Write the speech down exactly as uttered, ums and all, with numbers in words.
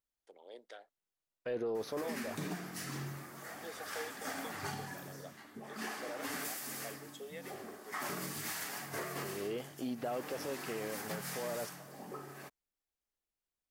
ciento noventa. Pero solo onda. Es hasta ciento cincuenta, la verdad. Es para dar al uso diario. Sí, y dado el caso de que no puedas